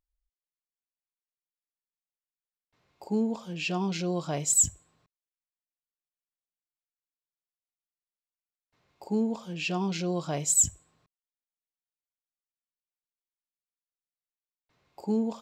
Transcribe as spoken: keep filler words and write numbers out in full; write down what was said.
Cours Jean Jaurès. Cours Jean Jaurès. Cours